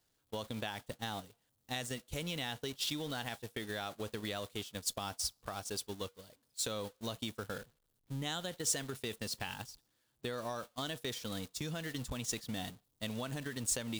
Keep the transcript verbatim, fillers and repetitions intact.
Welcome back to Allie. As a Kenyan athlete, she will not have to figure out what the reallocation of spots process will look like. So lucky for her. Now that December fifth has passed, there are unofficially two hundred twenty-six men and one hundred seventy-three